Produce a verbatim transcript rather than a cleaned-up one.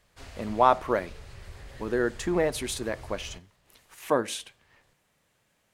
And why pray? Well, there are two answers to that question. First,